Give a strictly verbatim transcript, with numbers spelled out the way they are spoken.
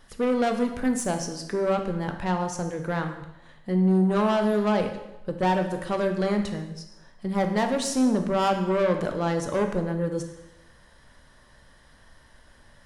Three lovely princesses grew up in that palace underground, and knew no other light but that of the colored lanterns, and had never seen the broad world that lies open under the